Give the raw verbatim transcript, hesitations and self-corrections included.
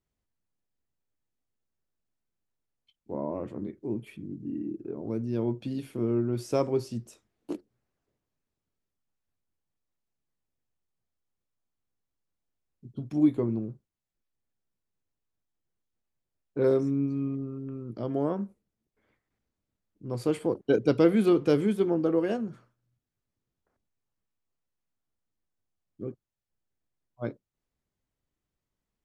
Wow, j'en ai aucune idée. On va dire au pif, euh, le sabre site. Tout pourri comme nom. Euh, à moi? Non, ça, je pense. T'as t'as pas vu, The- t'as vu The Mandalorian? Ok. Ouais.